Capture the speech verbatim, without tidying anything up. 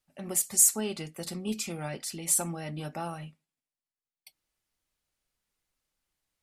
and was persuaded that a meteorite lay somewhere nearby.